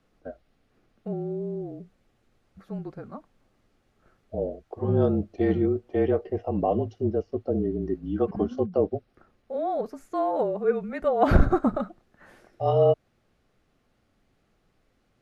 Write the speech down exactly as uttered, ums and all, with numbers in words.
네. 오, 그 정도 되나? 어, 그러면 응. 대략, 대략 해서 한 만 오천 자 썼다는 얘긴데 네가 그걸 음. 썼다고? 오, 썼어. 왜 못 믿어? 아,